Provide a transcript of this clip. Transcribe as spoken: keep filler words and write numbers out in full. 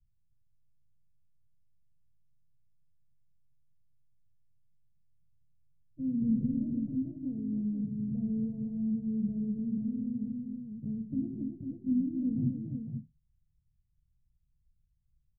Ừm, mình cũng mới được cân nhắc hồi, ờ, đầu, ờ, hồi đầu tuần này thôi à. Ờ, không biết là không biết mình muốn gì vậy?